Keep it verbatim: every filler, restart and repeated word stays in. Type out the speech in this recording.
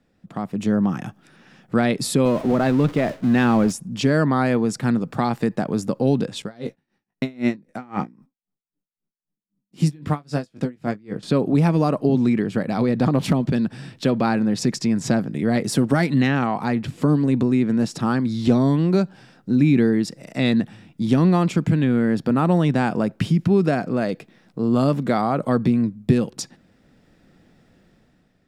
prophet Jeremiah, right? So what I look at now is Jeremiah was kind of the prophet that was the oldest, right? And um, he's been prophesied for thirty-five years. So we have a lot of old leaders right now. We had Donald Trump and Joe Biden, they're sixty and seventy, right? So right now, I firmly believe in this time, young leaders and young entrepreneurs, but not only that, like people that like love God are being built.